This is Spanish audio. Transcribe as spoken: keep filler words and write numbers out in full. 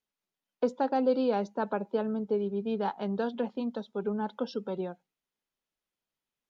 Esta galería está parcialmente dividida en dos recintos por un arco superior.